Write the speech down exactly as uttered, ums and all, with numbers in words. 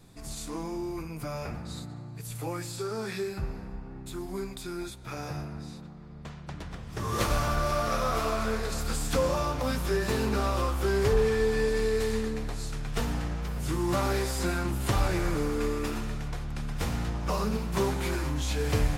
It's slow and vast, its voice a hymn to winter's past. Rise, the storm within our veins, through ice and fire, unbroken chains.